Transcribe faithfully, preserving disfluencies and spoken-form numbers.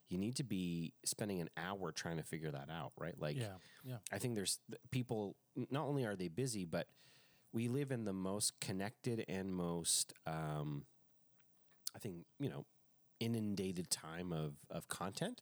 you need to be spending an hour trying to figure that out, right? Like, yeah, yeah. I think there's people, not only are they busy, but we live in the most connected and most, um, I think, you know, inundated time of, of content.